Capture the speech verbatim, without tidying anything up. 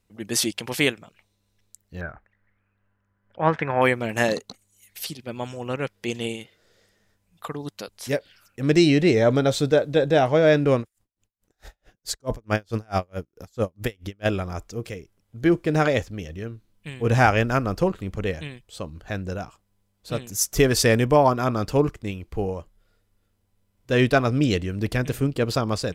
och blir besviken på filmen. Ja. Yeah. Och allting har ju med den här filmen man målar upp in i klotet. Ja, ja men det är ju det. Men alltså där, där, där har jag ändå en, skapat mig en sån här alltså, vägg emellan att okej, okay, boken här är ett medium mm. och det här är en annan tolkning på det mm. som hände där. Så mm. att tv-serien är bara en annan tolkning på, det är ju ett annat medium, det kan inte funka på samma sätt.